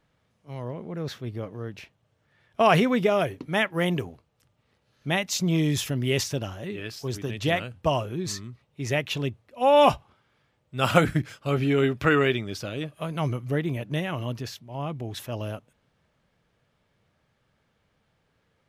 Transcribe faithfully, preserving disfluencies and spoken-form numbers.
All right, what else we got, Rooch? Oh, here we go. Matt Rendell. Matt's news from yesterday yes, was that Jack Bowes mm-hmm. is actually... Oh! No, oh, you're pre-reading this, are you? Oh, no, I'm reading it now, and I just my eyeballs fell out.